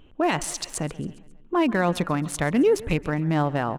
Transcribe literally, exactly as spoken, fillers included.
"West," said he, "my girls are going to start a newspaper in Millville.